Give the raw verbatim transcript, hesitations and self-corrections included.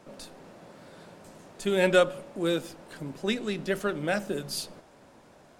to end up with completely different methods